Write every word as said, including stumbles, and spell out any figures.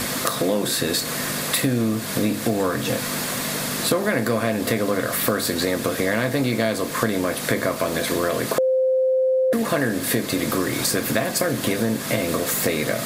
closest to the origin. So we're going to go ahead and take a look at our first example here, and I think you guys will pretty much pick up on this really quick. two hundred fifty degrees, if that's our given angle theta,